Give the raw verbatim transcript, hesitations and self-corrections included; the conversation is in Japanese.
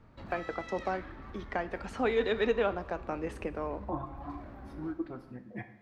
会とか党大会とかそういうレベルではなかったんですけど。ああ、そういうことですね。